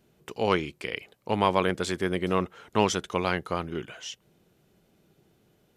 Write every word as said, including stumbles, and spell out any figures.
oikein. Oma valintasi tietenkin on, nousetko lainkaan ylös.